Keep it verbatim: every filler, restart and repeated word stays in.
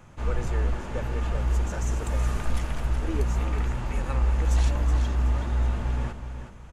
What is your definition of success as a fan? What do you say? Man, I don't know.